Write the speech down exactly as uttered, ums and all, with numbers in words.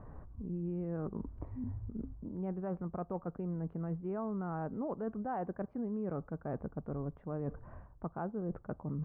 И не обязательно про то, как именно кино сделано. Ну, это да, это картина мира какая-то, которую вот человек показывает, как он